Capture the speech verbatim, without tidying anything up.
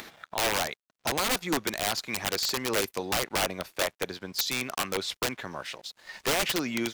Alright, a lot of you have been asking how to simulate the light riding effect that has been seen on those Sprint commercials. They actually use